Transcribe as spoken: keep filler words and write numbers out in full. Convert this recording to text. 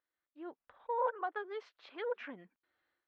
You poor motherless children!